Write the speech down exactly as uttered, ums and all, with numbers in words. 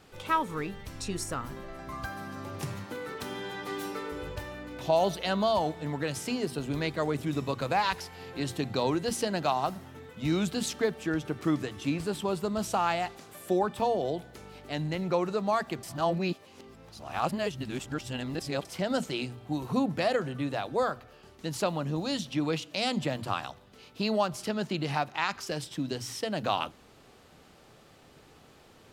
Calvary, Tucson. Paul's M O, and we're going to see this as we make our way through the book of Acts, is to go to the synagogue, use the scriptures to prove that Jesus was the Messiah, foretold, and then go to the markets. Now we, Timothy, who, who better to do that work than someone who is Jewish and Gentile? He wants Timothy to have access to the synagogue.